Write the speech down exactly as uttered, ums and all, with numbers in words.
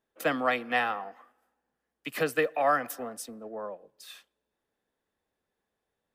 them right now because they are influencing the world.